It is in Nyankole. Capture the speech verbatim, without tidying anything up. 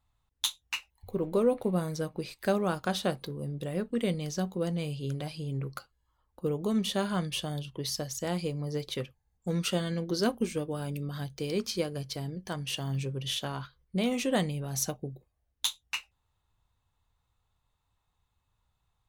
Kuruga orw'okubanza kuhika orwakashatu emibiira y'obwire neeza kuba neehindahinduka kuruga omu shaaha mushanju kuhisa saaha emwe z'ekiro. Omushana niguza kujwa bwanyima hateera ekiyaga kya mita mushanju buri shaaha n'enjura neebaasa kugwa.